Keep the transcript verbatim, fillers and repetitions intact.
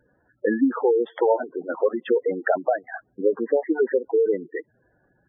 Él dijo esto antes, mejor dicho, en campaña. Lo que está haciendo es ser coherente.